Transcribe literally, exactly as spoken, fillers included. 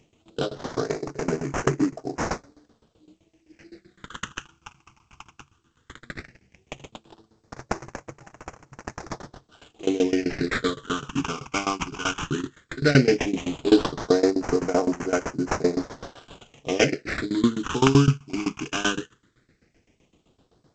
that frame, and then you say equals. And then in the constructor, you got bounds is actually the dimensions is the frame, so bounds is actually the same. Alright, so moving forward, we need to add